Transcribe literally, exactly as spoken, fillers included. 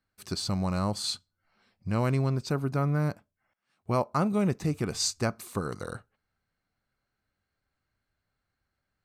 to someone else? Know anyone that's ever done that? Well, I'm going to take it a step further.